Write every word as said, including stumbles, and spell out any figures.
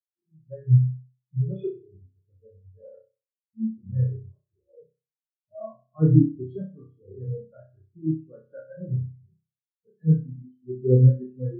municipally there in the mayor of Montreal argued vociferously, and in fact refused to accept any notion that entities would uh, make its way